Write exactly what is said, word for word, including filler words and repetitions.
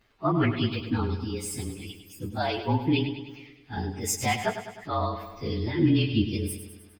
or multi-technology assembly. So by opening uh, the stack up of the laminate, you can